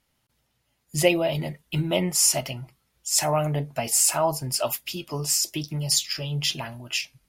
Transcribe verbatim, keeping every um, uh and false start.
They were in an immense setting, surrounded by thousands of people speaking a strange language.